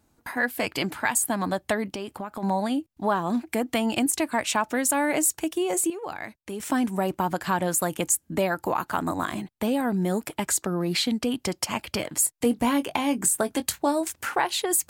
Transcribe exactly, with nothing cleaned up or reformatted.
Perfect. Impress them on the third date guacamole? Well, good thing Instacart shoppers are as picky as you are. They find ripe avocados like it's their guac on the line. They are milk expiration date detectives. They bag eggs like the twelve precious